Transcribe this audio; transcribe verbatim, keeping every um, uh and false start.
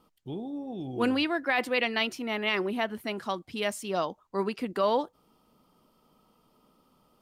Ooh. When we were graduating in nineteen ninety-nine, we had the thing called P S E O, where we could go